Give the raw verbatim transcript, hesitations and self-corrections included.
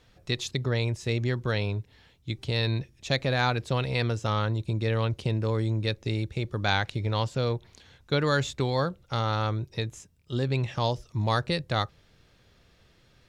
Ditch the Grain, Save Your Brain. You can check it out. It's on Amazon. You can get it on Kindle, or you can get the paperback. You can also go to our store. Um, it's living health market dot com.